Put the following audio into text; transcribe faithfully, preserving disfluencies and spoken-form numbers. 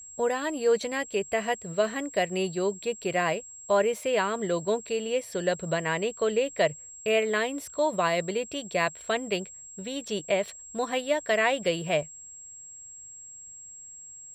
उड़ान योजना के तहत वहन करने योग्य किराए और इसे आम लोगों के लिए सुलभ बनाने को लेकर एयरलाइंस को viability gap funding we ji F मुहैया कराई गई है।